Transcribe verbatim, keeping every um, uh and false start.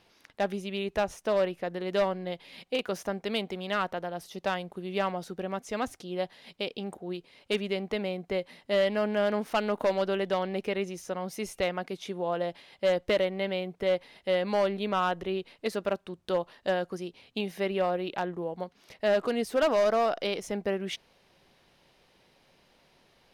La visibilità storica delle donne è costantemente minata dalla società in cui viviamo a supremazia maschile e in cui evidentemente eh, non, non fanno comodo le donne che resistono a un sistema che ci vuole eh, perennemente eh, mogli, madri e soprattutto eh, così inferiori all'uomo. Eh, con il suo lavoro è sempre riuscito